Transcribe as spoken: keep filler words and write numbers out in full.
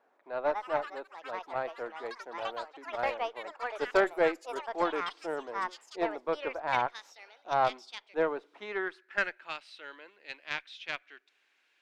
Now that's not, that's like my third grade sermon, I'm not tooting my own horn. The third grade recorded sermon in the book of Acts. Um, there was Peter's Pentecost sermon in Acts chapter